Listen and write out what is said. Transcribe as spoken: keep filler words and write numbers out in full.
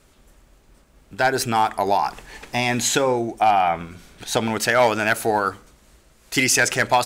That is not a lot. And so um, someone would say, oh, and then therefore T D C S can't possibly